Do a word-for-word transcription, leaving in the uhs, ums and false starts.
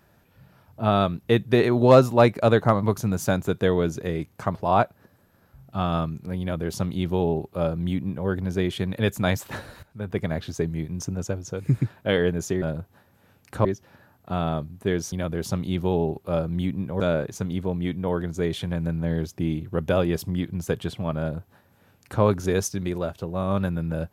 Um, it it was like other comic books in the sense that there was a complot. Um, you know, there's some evil uh, mutant organization, and it's nice that they can actually say mutants in this episode or in this series. Uh, um, there's you know there's some evil uh, mutant or uh, some evil mutant organization, and then there's the rebellious mutants that just want to coexist and be left alone, and then the